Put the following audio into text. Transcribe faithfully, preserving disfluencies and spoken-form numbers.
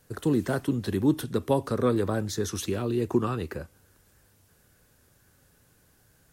l'actualitat un tribut de poca rellevància social i econòmica.